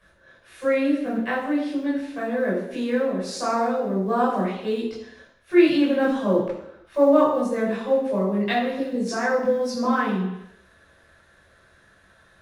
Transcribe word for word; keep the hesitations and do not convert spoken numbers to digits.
Free from every human fetter of fear or sorrow or love or hate, free even of hope, for what was there to hope for when everything desirable was mine?